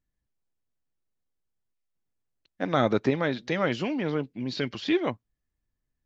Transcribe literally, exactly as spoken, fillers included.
É nada. Tem mais, tem mais um? Missão Missão Impossível?